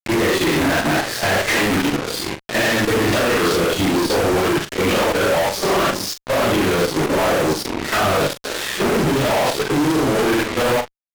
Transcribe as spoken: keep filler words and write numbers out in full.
engaging in mathematics at Cambridge University, and in her research he was awarded the Nobel of Science by the University of Wales in Canada. He was also awarded the